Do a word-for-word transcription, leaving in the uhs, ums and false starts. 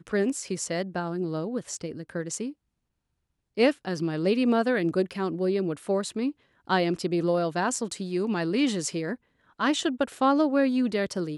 "Prince," he said, bowing low with stately courtesy, "if, as my lady mother and good Count William would force me, I am to be loyal vassal to you, my lieges here, I should but follow where you dare to lead.